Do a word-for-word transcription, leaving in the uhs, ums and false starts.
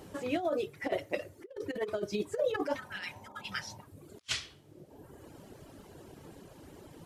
ようにくるくるくるくると実によく働いておりました。